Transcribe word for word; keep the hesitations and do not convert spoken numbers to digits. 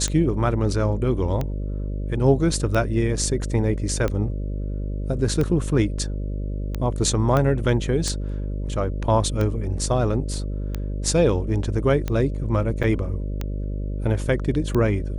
rescue of Mademoiselle d'Ogeron in August of that year sixteen eighty-seven, that this little fleet, after some minor adventures, which I pass over in silence, sailed into the great lake of Maracaibo, and effected its raid